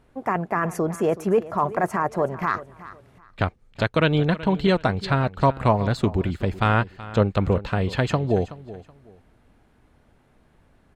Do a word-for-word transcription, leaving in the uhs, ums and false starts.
ป้องกันการสูญเสียชีวิตของประชาชนค่ะครับจากกรณีนักท่องเที่ยวต่างชาติครอบครองและสูบบุหรี่ไฟฟ้าจนตำรวจไทยใช้ช่องโหว่